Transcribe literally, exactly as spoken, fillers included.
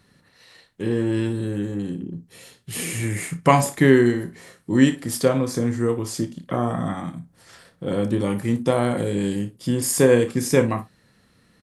Et je, je pense que oui, Cristiano, c'est un joueur aussi qui a euh, de la grinta et qui sait, qui sait marquer.